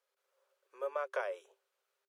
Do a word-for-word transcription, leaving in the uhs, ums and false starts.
memakai